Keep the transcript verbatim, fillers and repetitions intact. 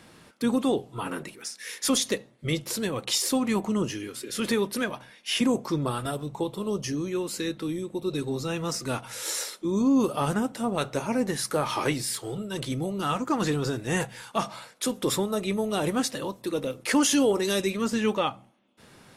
ということを学んでいきます。そして三つ目は基礎力の重要性。そして四つ目は広く学ぶことの重要性ということでございますが、うー、あなたは誰ですか？はい、そんな疑問があるかもしれませんね。あ、ちょっとそんな疑問がありましたよっていう方、挙手をお願いできますでしょうか？